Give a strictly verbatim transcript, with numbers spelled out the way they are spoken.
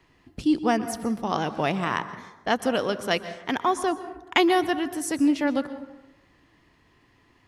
Pete Wentz from Fall Out Boy hat. That's what it looks like. And also, I know that it's a signature look,